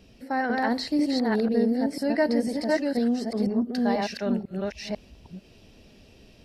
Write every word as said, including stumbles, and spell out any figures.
Und anschließend neben ihm verzögerte sich das Springen um gut drei Stunden.